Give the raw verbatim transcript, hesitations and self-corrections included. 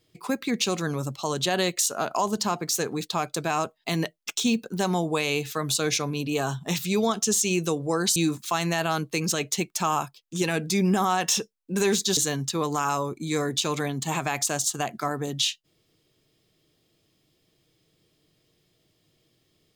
Equip your children with apologetics, uh, all the topics that we've talked about, and keep them away from social media. If you want to see the worst, you find that on things like TikTok. You know, do not, there's just reason to allow your children to have access to that garbage.